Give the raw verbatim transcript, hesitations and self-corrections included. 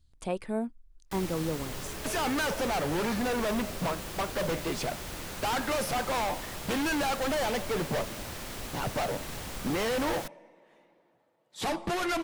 Take her and go your ways. అమ్మేస్తున్నారు original అన్ని పక్క పెట్టేశారు. దాంట్లో సగం బిల్లు లేకుండా వెనక్కి వెళ్ళిపోతుంది వ్యాపారం. నేను సంపూర్ణ